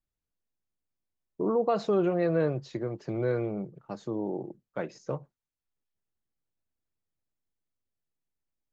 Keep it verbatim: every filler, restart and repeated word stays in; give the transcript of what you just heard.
솔로 가수 중에는 지금 듣는 가수가 있어?